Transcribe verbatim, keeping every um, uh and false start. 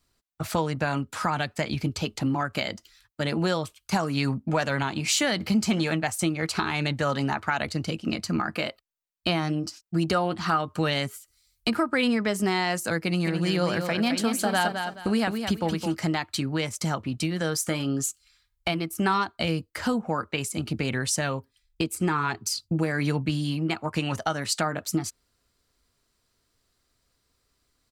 a fully blown product that you can take to market, but it will tell you whether or not you should continue investing your time in building that product and taking it to market. And we don't help with incorporating your business or getting your, getting legal, your legal or financial, or financial set up, set up. But we have, we have people, people we can connect you with to help you do those things. And it's not a cohort-based incubator, so it's not where you'll be networking with other startups necessarily.